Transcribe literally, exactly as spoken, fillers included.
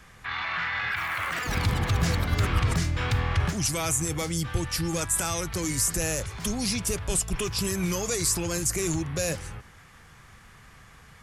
Už vás nebaví počúvať stále to isté? Túžite po skutočne novej slovenskej hudbe?